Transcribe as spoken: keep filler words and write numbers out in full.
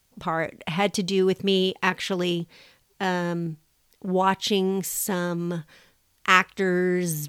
part had to do with me actually um, watching some actors